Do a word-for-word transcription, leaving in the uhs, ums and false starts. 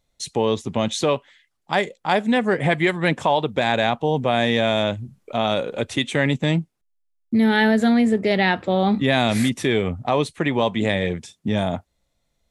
spoils the bunch. So I, I've never, have you ever been called a bad apple by uh, uh, a teacher or anything? No, I was always a good apple. Yeah, me too. I was pretty well behaved. Yeah.